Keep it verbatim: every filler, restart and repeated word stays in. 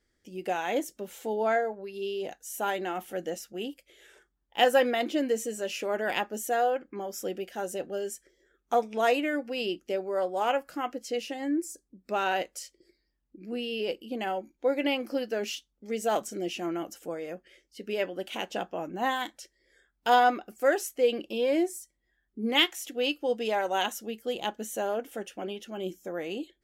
you guys before we sign off for this week. As I mentioned, this is a shorter episode, mostly because it was a lighter week. There were a lot of competitions, but we, you know, we're going to include those sh- results in the show notes for you to be able to catch up on that. Um, first thing is, next week will be our last weekly episode for twenty twenty-three.